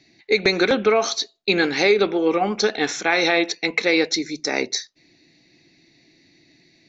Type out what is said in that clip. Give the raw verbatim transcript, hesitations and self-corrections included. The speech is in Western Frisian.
Ik bin grutbrocht yn in hele boel romte en frijheid en kreativiteit.